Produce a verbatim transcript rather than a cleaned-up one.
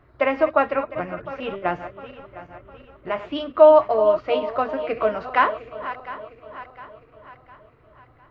tres o cuatro, bueno, sí, las, las cinco o seis cosas que conozcas